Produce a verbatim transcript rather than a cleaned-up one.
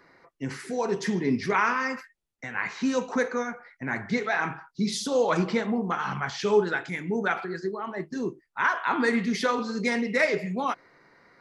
and fortitude and drive, and I heal quicker, and I get right. I'm, he's sore. He can't move my, my shoulders. I can't move after this. Well, I'm like, dude, I, I'm ready to do shoulders again today if you want.